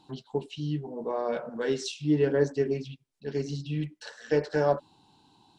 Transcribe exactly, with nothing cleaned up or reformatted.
microfibre, on va, on va essuyer les restes des résidus, des résidus très très rapidement.